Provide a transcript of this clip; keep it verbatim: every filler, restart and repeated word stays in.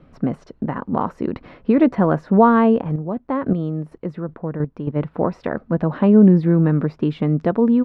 dismissed that lawsuit. Here to tell us why and what that means is reporter David Forster with Ohio Newsroom member station W